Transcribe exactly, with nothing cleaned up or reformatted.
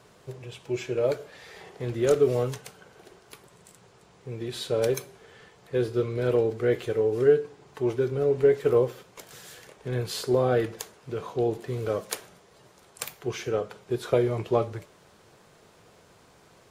just push it out, and the other one in this side has the metal bracket over it. Push that metal bracket off and then slide the whole thing up. Push it up. That's how you unplug the